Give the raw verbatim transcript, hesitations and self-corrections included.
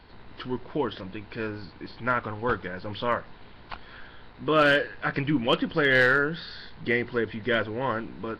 to record something because it's not gonna work, guys. I'm sorry, but I can do multiplayer gameplay if you guys want, but